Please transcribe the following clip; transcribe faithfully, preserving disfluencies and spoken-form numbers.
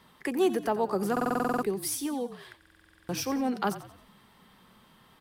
Дней до того, как закон вступил в силу, Шульман